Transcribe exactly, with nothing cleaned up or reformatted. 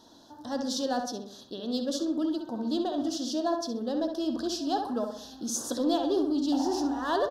هذا الجيلاتين. يعني باش نقول لكم اللي ما عندوش الجيلاتين ولا ما كيبغيش ياكلو يستغنى عليه ويجي جوج معالق